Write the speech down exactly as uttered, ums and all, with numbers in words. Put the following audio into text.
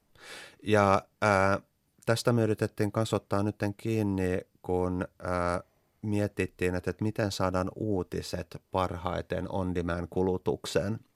Ja ää, tästä me yritettiin kanssa ottaa nyt kiinni, kun ää, mietittiin, että, että miten saadaan uutiset parhaiten on-demand-kulutukseen.